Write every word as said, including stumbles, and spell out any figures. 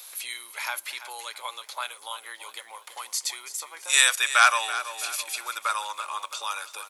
if you have people like on the planet longer, you'll get more points too and stuff like that. Yeah, if they battle, if, if you win the battle on the on the planet, then